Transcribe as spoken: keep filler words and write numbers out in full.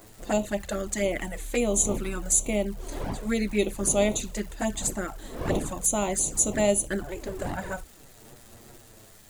perfect all day, and it feels lovely on the skin. It's really beautiful, so I actually did purchase that at a full size. So there's an item that I have